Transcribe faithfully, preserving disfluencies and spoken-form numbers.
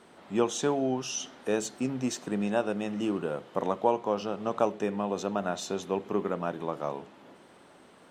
I el seu ús és indiscriminadament lliure, per la qual cosa no cal témer les amenaces del programari legal.